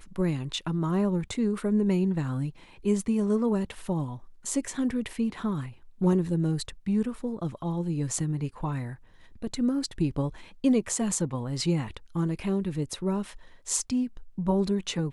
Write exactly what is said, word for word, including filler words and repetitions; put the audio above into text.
branch a mile or two from the main valley is the Illilouette Fall, six hundred feet high, one of the most beautiful of all the Yosemite Choir, but to most people inaccessible as yet on account of its rough, steep, boulder-choked